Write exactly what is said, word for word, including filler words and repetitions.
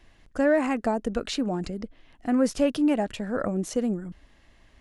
Clara had got the book she wanted, and was taking it up to her own sitting room.